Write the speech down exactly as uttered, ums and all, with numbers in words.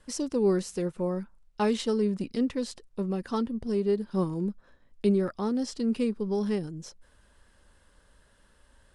of the worst, therefore, I shall leave the interest of my contemplated home in your honest and capable hands.